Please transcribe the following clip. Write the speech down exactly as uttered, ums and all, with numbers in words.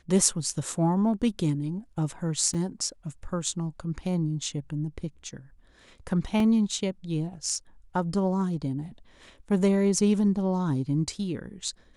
This was the formal beginning of her sense of personal companionship in the picture. Companionship, yes, of delight in it, for there is even delight in tears.